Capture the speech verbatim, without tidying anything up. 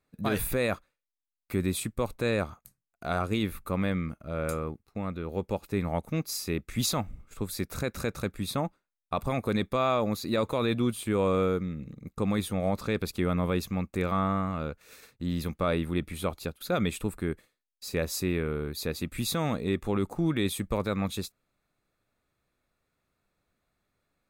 de ouais. faire que des supporters arrivent quand même euh, au point de reporter une rencontre, c'est puissant. Je trouve que c'est très très très puissant. Après, on connaît pas, il y a encore des doutes sur euh, comment ils sont rentrés parce qu'il y a eu un envahissement de terrain, euh, ils ont pas, ils voulaient plus sortir, tout ça. Mais je trouve que c'est assez, euh, c'est assez puissant. Et pour le coup, les supporters de Manchester